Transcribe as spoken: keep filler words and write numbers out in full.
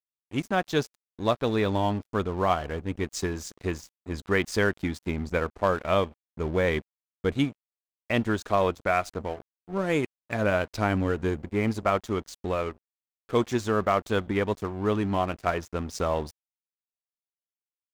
he's not just luckily along for the ride. I think it's his his his great Syracuse teams that are part of the way, but he enters college basketball right at a time where the, the game's about to explode. Coaches are about to be able to really monetize themselves.